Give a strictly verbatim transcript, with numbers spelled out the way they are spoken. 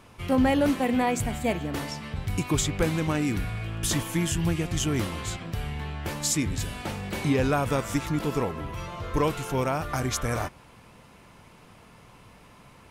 Το μέλλον περνάει στα χέρια μας. εικοστή πέμπτη Μαΐου. Ψηφίζουμε για τη ζωή μας. ΣΥΡΙΖΑ. Η Ελλάδα δείχνει το δρόμο. Πρώτη φορά αριστερά.